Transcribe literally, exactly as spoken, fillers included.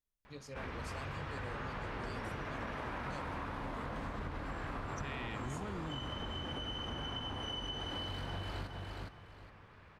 Yo será cosa, pero no te voy a informar por un lado. Sí, igual.